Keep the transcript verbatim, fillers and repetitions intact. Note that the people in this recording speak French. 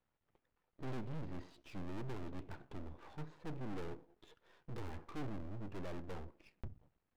L'église est située dans le département français du Lot, dans la commune de Lalbenque.